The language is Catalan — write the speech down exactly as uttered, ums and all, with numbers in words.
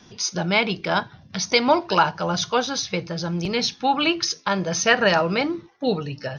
d'Amèrica, es té molt clar que les coses fetes amb diners públics han de ser realment públiques.